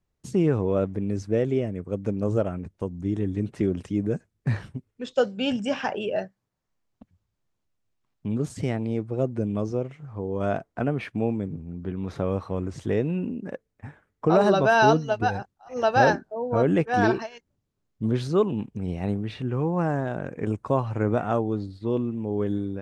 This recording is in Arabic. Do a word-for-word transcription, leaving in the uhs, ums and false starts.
بصي، هو بالنسبة لي يعني بغض النظر عن التطبيل اللي انتي قلتيه ده. مش تطبيل، دي حقيقة. بص، يعني بغض النظر، هو انا مش مؤمن بالمساواة خالص، لان كل واحد الله بقى، الله مفروض. بقى، الله بقى، هقول هو هقول لك بقى ليه. حياتي. مش ظلم، يعني مش اللي هو القهر بقى والظلم